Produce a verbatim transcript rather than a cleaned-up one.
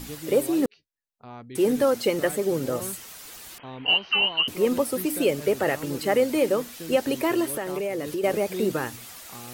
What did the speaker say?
tres minutos. ciento ochenta segundos. Tiempo suficiente para pinchar el dedo y aplicar la sangre a la tira reactiva.